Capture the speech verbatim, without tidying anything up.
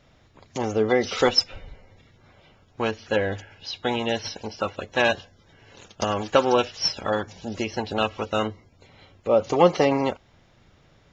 Uh, they're very crisp with their springiness and stuff like that. Um, double lifts are decent enough with them. But the one thing